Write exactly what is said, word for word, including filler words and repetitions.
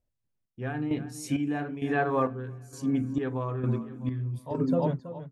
Yani siler miler vardı. Simit diye bağırıyorduk birbirimize. Tabii tabii.